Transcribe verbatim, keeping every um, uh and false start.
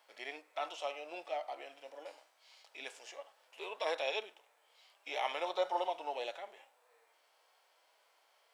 que tienen tantos años, nunca habían tenido problemas. Y les funciona. Tú tienes tu tarjeta de débito. Y a menos que tengas problemas, tú no vas y la cambias.